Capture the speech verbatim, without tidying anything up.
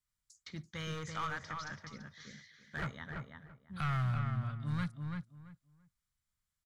toothpaste, all that type of stuff too. But yeah, but yeah. Um, let, let,